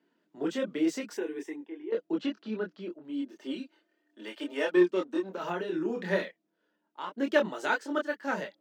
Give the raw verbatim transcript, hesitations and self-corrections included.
मुझे basic servicing के लिए उचित कीमत की उम्मीद थी, लेकिन यह बिल तो दिन दहाड़े लूट है। आपने क्या मजाक समझ रखा है?